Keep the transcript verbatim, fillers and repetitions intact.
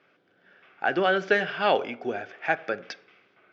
I don't understand how it could have happened